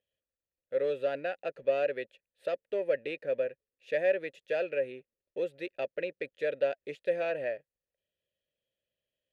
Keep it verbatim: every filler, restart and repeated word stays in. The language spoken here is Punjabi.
ਰੋਜ਼ਾਨਾ ਅਖ਼ਬਾਰ ਵਿੱਚ ਸਭ ਤੋਂ ਵੱਡੀ ਖ਼ਬਰ ਸ਼ਹਿਰ ਵਿੱਚ ਚੱਲ ਰਹੀ ਉਸ ਦੀ ਆਪਣੀ ਪਿਕਚਰ ਦਾ ਇਸ਼ਤਿਹਾਰ ਹੈ.